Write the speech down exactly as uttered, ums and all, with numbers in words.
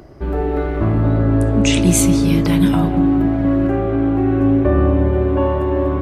Und schließe hier deine Augen.